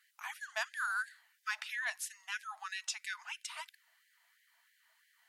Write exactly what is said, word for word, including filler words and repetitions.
I remember my parents never wanted to go. My dad